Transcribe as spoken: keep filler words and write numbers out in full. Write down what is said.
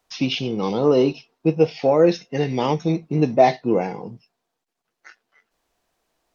fishing on a lake with a forest and a mountain in the background.